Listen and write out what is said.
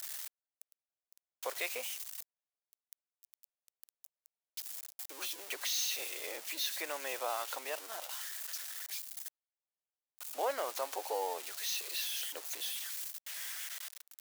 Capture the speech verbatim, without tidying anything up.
¿Por qué qué? Pues yo qué sé, pienso que no me va a cambiar nada. Bueno, tampoco, yo qué sé, eso es lo que pienso yo.